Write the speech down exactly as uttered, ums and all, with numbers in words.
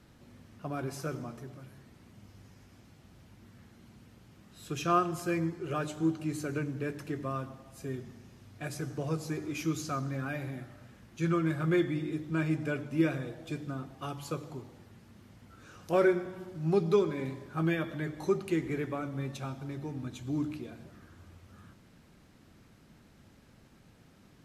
हमारे सर माथे पर है। सुशांत सिंह राजपूत की सडन डेथ के बाद से ऐसे बहुत से इश्यूज सामने आए हैं जिन्होंने हमें भी इतना ही दर्द दिया है जितना आप सबको, और इन मुद्दों ने हमें अपने खुद के गिरेबान में झांकने को मजबूर किया है।